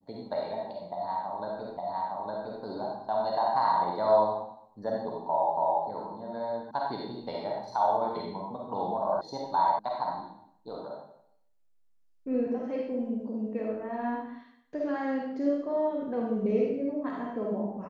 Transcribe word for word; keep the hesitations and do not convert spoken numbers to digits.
kinh tế là kém chẳng hạn, hoặc là kinh chẳng hạn, hoặc là tương tự á, xong người ta thả để cho dân chúng có có kiểu như là phát triển kinh tế á, sau đến một mức độ mà nó siết lại các hẳn kiểu đó. Ừ, tao thấy cùng cùng kiểu là tức là chưa có đồng đến nhưng không hẳn là kiểu bỏ quả